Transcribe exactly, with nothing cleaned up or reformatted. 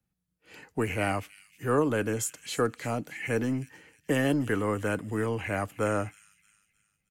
We have your latest shortcut heading, and below that we'll have the